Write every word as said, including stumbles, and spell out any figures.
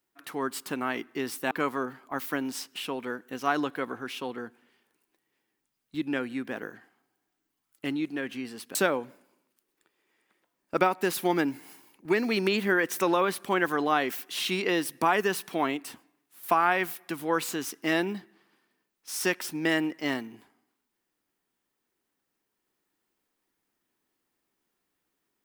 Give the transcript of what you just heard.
towards tonight is that look over our friend's shoulder, as I look over her shoulder, you'd know you better, and you'd know Jesus better. So, about this woman, when we meet her, it's the lowest point of her life. She is, by this point, five divorces in, six men in.